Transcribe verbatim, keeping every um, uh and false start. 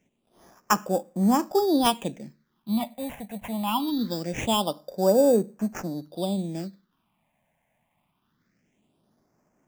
Ако някой някъде на институционално ниво решава кое е етично и кое не,